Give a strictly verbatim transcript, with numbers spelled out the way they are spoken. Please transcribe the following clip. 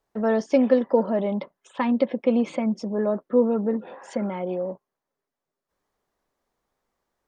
Never a single coherent, scientifically sensible or provable scenario.